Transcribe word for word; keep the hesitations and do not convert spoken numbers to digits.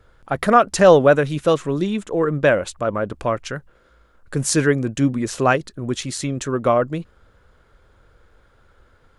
I cannot tell whether he felt relieved or embarrassed by my departure, considering the dubious light in which he seemed to regard me.